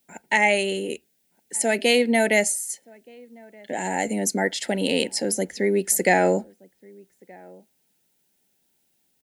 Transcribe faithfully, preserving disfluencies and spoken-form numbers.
I, so I gave notice, uh, I think it was March twenty-eighth. So it was like three weeks ago.